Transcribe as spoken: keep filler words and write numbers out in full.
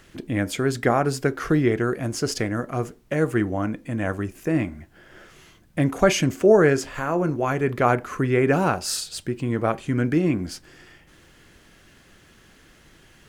The answer is God is the creator and sustainer of everyone and everything. And question four is, how and why did God create us? Speaking about human beings.